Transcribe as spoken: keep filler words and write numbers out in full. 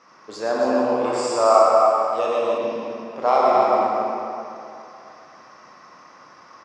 v zemlju sa jedným pravidlom.